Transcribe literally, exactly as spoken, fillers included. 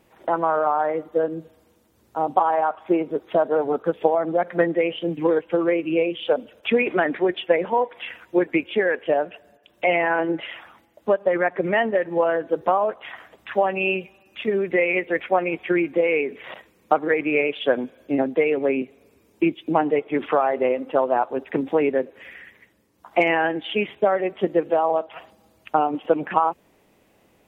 M R Is and uh, biopsies, et cetera, were performed. Recommendations were for radiation treatment, which they hoped would be curative. And what they recommended was about twenty-two days or twenty-three days of radiation, you know, daily, each Monday through Friday until that was completed. And she started to develop um, some cough